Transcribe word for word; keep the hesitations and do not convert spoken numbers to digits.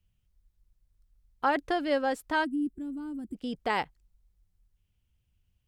अर्थव्यवस्था गी प्रभावत कीता ऐ।